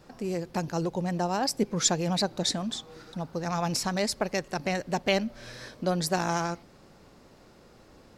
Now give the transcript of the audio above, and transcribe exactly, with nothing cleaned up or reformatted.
Tancar el document d'abast i prosseguir amb les actuacions. No podem avançar més perquè depèn, doncs, de